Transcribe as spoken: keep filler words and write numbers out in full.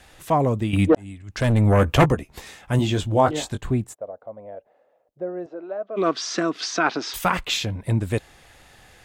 follow the, yeah. the trending word Tubridy, and you just watch yeah. the tweets that are coming out. There is a level of self-satisfaction in the video.